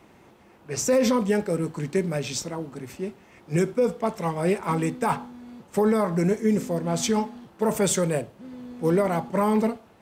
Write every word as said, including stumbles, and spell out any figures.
Mais ces gens, bien que recrutés magistrats ou greffiers, ne peuvent pas travailler en l'état. Il faut leur donner une formation professionnelle pour leur apprendre